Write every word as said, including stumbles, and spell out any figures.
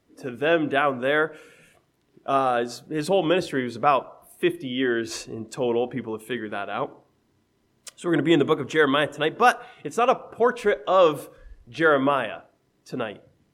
to them down there. Uh, his, his whole ministry was about fifty years in total. People have figured that out. So we're going to be in the book of Jeremiah tonight, but it's not a portrait of Jeremiah tonight.